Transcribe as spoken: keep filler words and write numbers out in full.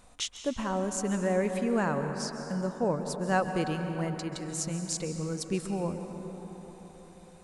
the palace in a very few hours, and the horse, without bidding, went into the same stable as before.